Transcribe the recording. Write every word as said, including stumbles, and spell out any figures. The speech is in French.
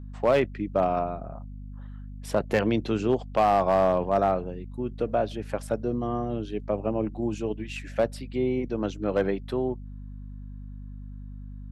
fois et puis bah ça termine toujours par euh, voilà, écoute, bah je vais faire ça demain, j'ai pas vraiment le goût aujourd'hui, je suis fatigué, demain je me réveille tôt.